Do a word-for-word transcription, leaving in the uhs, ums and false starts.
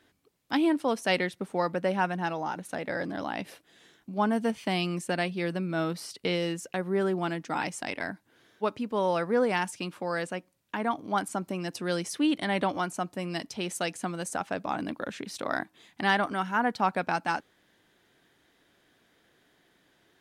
a handful of ciders before, but they haven't had a lot of cider in their life. One of the things that I hear the most is, I really want a dry cider. What people are really asking for is like, I don't want something that's really sweet, and I don't want something that tastes like some of the stuff I bought in the grocery store. And I don't know how to talk about that.